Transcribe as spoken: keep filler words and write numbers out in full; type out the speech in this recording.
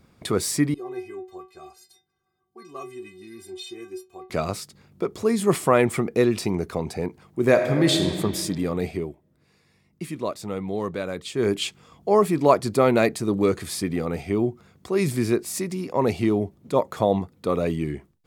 To a City on a Hill podcast. We'd love you to use and share this podcast, but please refrain from editing the content without permission from City on a Hill. If you'd like to know more about our church, or if you'd like to donate to the work of City on a Hill, please visit city on a hill dot com dot a u.